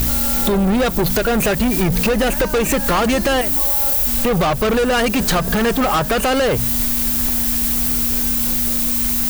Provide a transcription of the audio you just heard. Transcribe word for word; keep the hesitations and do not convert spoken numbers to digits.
तुम्ही या पुस्तकांसाठी इतके जास्त पैसे का घेताय? ते वापरलेलं आहे की छापखान्यातून आताच आलंय?